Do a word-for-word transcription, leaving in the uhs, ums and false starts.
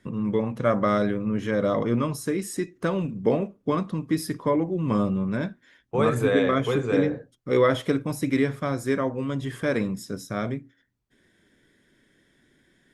um bom trabalho no geral. Eu não sei se tão bom quanto um psicólogo humano, né? Mas Pois eu é, acho pois que ele, é. eu acho que ele conseguiria fazer alguma diferença, sabe?